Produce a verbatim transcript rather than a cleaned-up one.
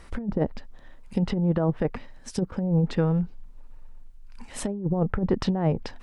Print it, continued Elphick, still clinging to him. Say you won't print it tonight.